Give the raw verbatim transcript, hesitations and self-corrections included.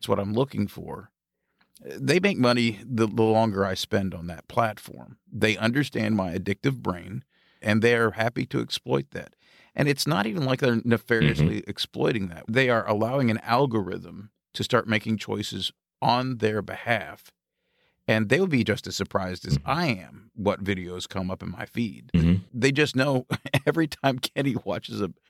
It's what I'm looking for. They make money the, the longer I spend on that platform. They understand my addictive brain, and they're happy to exploit that. And it's not even like they're nefariously mm-hmm. exploiting that. They are allowing an algorithm to start making choices on their behalf. And they would be just as surprised as I am what videos come up in my feed. Mm-hmm. They just know every time Kenny watches a